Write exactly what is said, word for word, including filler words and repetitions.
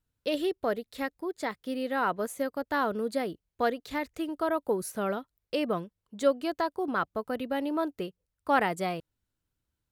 ଏହି ପରୀକ୍ଷାକୁ ଚାକିରିର ଆବଶ୍ୟକତା ଅନୁଯାୟୀ ପରୀକ୍ଷାର୍ଥୀଙ୍କର କୌଶଳ ଏବଂ ଯୋଗ୍ୟତାକୁ ମାପ କରିବା ନିମନ୍ତେ କରାଯାଏ ।